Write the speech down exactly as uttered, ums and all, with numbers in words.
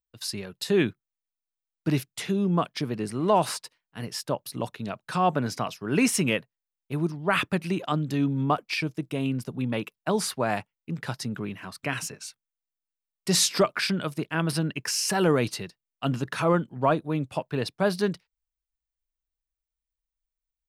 of C O two. But if too much of it is lost and it stops locking up carbon and starts releasing it, it would rapidly undo much of the gains that we make elsewhere in cutting greenhouse gases. Destruction of the Amazon accelerated under the current right-wing populist president